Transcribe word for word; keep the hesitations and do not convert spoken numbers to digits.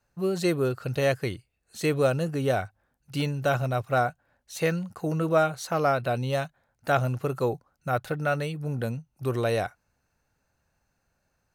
बो जेबो खोन्थायाखै जेबोआनो गैया दिन दाहोनाफ्रा सेन खौनोबा साला दानिया दाहोनफोरखौ नाथ्रोदनानै बुंदों दुरलायआ।